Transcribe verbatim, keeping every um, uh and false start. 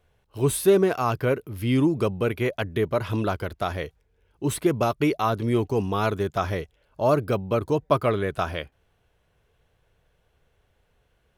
غصے میں آ کر ویرو گبر کے اڈے پر حملہ کرتا ہے، اس کے باقی آدمیوں کو مار دیتا ہے اور گبر کو پکڑ لیتا ہے۔